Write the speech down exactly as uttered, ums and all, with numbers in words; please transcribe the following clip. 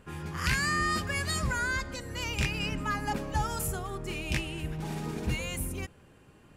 I'll be the rock you need. My love flows so deep. This year